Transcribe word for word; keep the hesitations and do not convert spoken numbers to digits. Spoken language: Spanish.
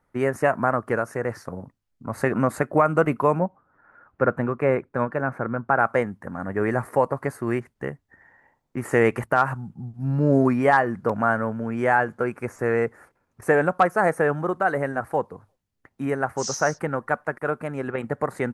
experiencia, mano, quiero hacer eso. No sé, no sé cuándo ni cómo, pero tengo que, tengo que lanzarme en parapente, mano. Yo vi las fotos que subiste y se ve que estabas muy alto, mano, muy alto y que se ve, se ven los paisajes, se ven brutales en la foto. Y en la foto sabes que no capta creo que ni el veinte por ciento